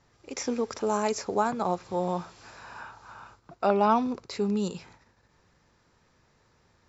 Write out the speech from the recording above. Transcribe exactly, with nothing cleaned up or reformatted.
It looked like one of uh, alarm to me.